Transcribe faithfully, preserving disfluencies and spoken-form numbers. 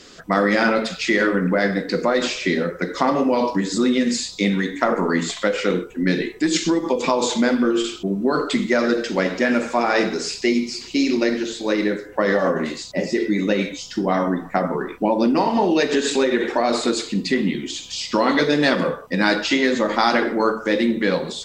Mariano to chair and Wagner to vice chair, the Commonwealth Resilience in Recovery Special Committee. This group of House members will work together to identify the state's key legislative priorities as it relates to our recovery. While the normal legislative process continues stronger than ever, and our chairs are hard at work vetting bills,